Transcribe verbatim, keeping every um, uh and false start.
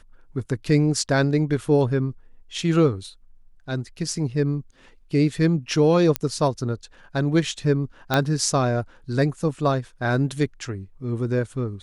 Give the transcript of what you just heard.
With the king standing before him, she rose, and kissing him, gave him joy of the sultanate, and wished him and his sire length of life and victory over their foes.